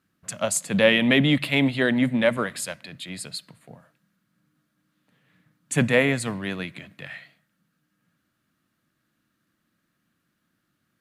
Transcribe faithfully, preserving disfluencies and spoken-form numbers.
to us today. And maybe you came here and you've never accepted Jesus before. Today is a really good day.